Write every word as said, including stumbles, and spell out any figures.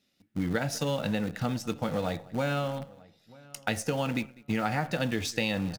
we wrestle, and then it comes to the point where like, well, I still want to be, you know, I have to understand